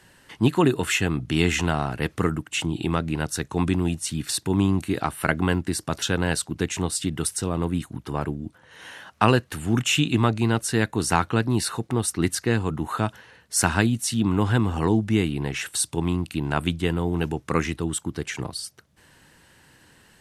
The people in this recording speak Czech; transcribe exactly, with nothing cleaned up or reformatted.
Nikoli ovšem běžná reprodukční imaginace kombinující vzpomínky a fragmenty spatřené skutečnosti do zcela nových útvarů, ale tvůrčí imaginace jako základní schopnost lidského ducha, sahající mnohem hlouběji než vzpomínky na viděnou nebo prožitou skutečnost.